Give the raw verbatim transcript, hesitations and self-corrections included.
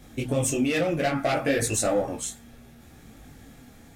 y consumieron gran parte de sus ahorros.